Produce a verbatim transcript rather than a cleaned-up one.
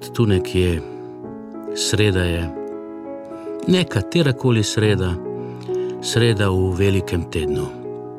tu nekje, sreda je, ne katerakoli sreda, sreda v velikem tednu.